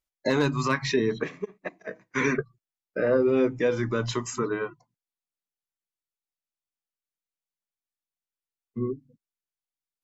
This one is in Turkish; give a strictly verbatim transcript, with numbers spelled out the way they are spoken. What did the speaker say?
Evet, uzak şehir. Evet, evet, gerçekten çok sarıyor. Hı.